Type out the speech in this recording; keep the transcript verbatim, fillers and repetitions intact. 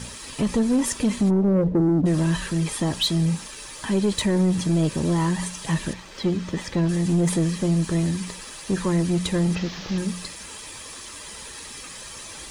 At the risk of neither of them the rough reception, I determined to make a last effort to discover Missus Van Brandt before I returned to the boat.